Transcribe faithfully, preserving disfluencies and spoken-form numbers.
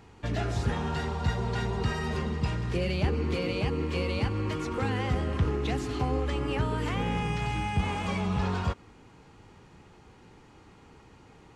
Giddy up, giddy up, giddy up, it's grand, just holding your hand.